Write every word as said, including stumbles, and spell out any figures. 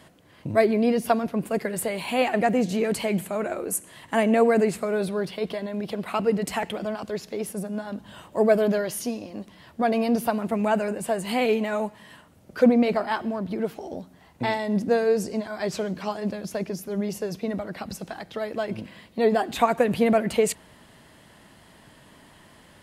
right? You needed someone from Flickr to say, hey, I've got these geotagged photos, and I know where these photos were taken, and we can probably detect whether or not there's faces in them, or whether they're a scene. Running into someone from Weather that says, hey, you know, could we make our app more beautiful? Mm. And those, you know, I sort of call it, it's like it's the Reese's peanut butter cups effect, right? Like, mm. you know, that chocolate and peanut butter taste.